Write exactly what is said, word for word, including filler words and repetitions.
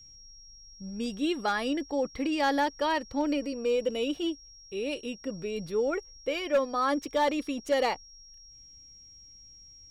मिगी वाइन कोठड़ी आह्‌ला घर थ्होने दी मेद नेईं ही एह् इक बेजोड़ ते रोमांचकारी फीचर ऐ!